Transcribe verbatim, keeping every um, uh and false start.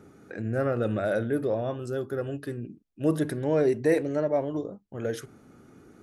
ان انا لما اقلده او اعمل زيه كده ممكن مدرك ان هو يتضايق من اللي انا بعمله ده ولا يشوف؟